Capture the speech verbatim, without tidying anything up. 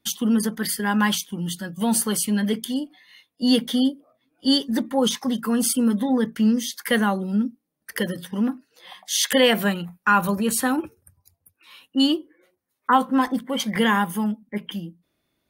as turmas aparecerá mais turmas. Portanto, vão selecionando aqui e aqui e depois clicam em cima do lapinhos de cada aluno, de cada turma, escrevem a avaliação e, e depois gravam aqui.